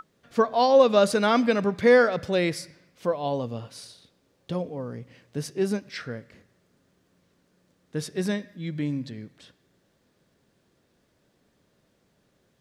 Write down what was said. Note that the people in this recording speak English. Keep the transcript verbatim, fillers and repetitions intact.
for all of us, and I'm going to prepare a place for all of us. Don't worry. This isn't trick. This isn't you being duped.